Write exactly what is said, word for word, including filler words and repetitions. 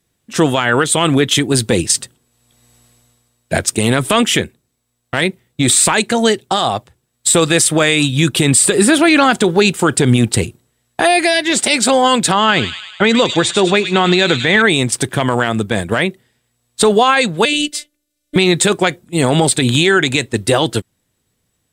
virus on which it was based. That's gain of function, right? You cycle it up so this way you can, st- is this way you don't have to wait for it to mutate? It just takes a long time. I mean, look, we're still waiting on the other variants to come around the bend, right? So why wait? I mean, it took like, you know, almost a year to get the Delta.